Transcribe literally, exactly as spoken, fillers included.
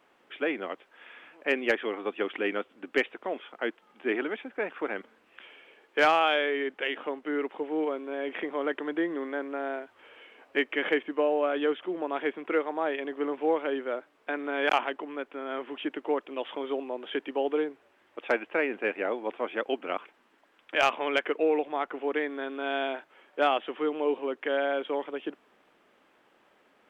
Leenaert. En jij zorgde dat Joost Leenaert de beste kans uit de hele wedstrijd kreeg voor hem. Ja, het deed gewoon puur op gevoel. En uh, ik ging gewoon lekker mijn ding doen. En uh, ik uh, geef die bal, uh, Joost Koelman, hij geeft hem terug aan mij. En ik wil hem voorgeven. En uh, ja, hij komt net een uh, voetje tekort. En dat is gewoon zonde, dan zit die bal erin. Wat zei de trainer tegen jou? Wat was jouw opdracht? Ja, gewoon lekker oorlog maken voorin. En uh, ja, zoveel mogelijk uh, zorgen dat je...